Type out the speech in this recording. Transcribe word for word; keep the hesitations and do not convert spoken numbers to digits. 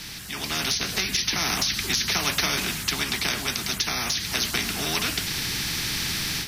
You will notice that each task is colour-coded to indicate whether the task has been ordered